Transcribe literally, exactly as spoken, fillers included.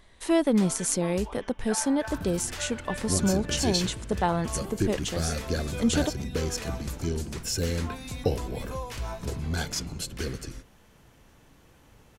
Further necessary that the person at the desk should offer Once small position, change for the balance of the purchase. And should a base can be filled with sand or water for maximum stability.